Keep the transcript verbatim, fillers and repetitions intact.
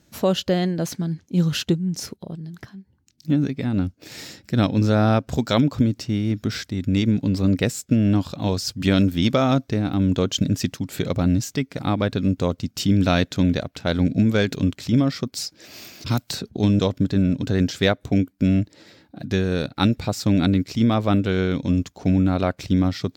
vorstellen, dass man ihre Stimmen zuordnen kann? Ja, sehr gerne. Genau, unser Programmkomitee besteht neben unseren Gästen noch aus Björn Weber, der am Deutschen Institut für Urbanistik arbeitet und dort die Teamleitung der Abteilung Umwelt- und Klimaschutz hat und dort mit den, unter den Schwerpunkten der Anpassung an den Klimawandel und kommunaler Klimaschutz